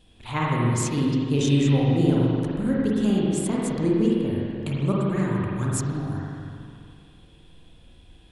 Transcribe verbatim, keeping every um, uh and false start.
Having received his usual meal, the bird became sensibly weaker and looked round once more.